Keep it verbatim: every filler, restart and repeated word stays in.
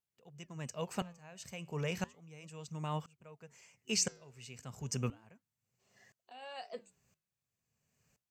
op dit moment ook vanuit huis, geen collega's om je heen zoals normaal gesproken. Is dat overzicht dan goed te bewaren? Uh, het